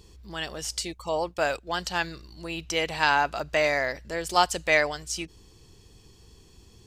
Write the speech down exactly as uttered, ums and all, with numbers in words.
when it was too cold, but one time we did have a bear. There's lots of bear once you